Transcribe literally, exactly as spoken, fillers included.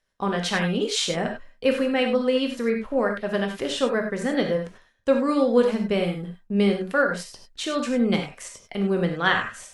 On a Chinese ship, if we may believe the report of an official representative, the rule would have been men first, children next, and women last.